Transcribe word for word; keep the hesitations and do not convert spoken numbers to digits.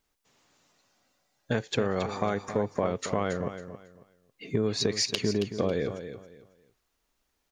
After a high-profile trial, he was executed by a